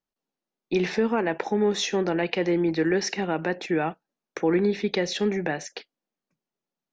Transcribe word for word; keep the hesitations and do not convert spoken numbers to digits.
Il fera la promotion dans l'académie de l'Euskara Batua pour l'unification du basque.